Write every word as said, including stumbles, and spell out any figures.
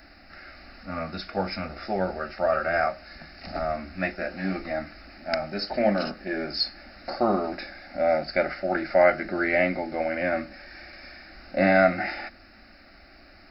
uh, this portion of the floor where it's rotted out, um, make that new again. Uh, this corner is curved. Uh, it's got a forty-five degree angle going in, and